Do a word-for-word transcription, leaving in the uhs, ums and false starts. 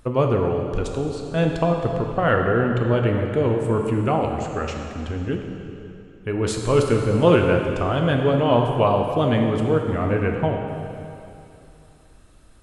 of other old pistols and talked the proprietor into letting it go for a few dollars, Gresham continued. It was supposed to have been loaded at the time and went off while Fleming was working on it at home.